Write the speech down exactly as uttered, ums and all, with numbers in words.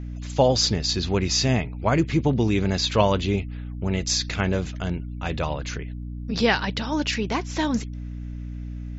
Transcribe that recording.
falseness is what he's saying. Why do people believe in astrology when it's kind of an idolatry? Yeah, idolatry, that sounds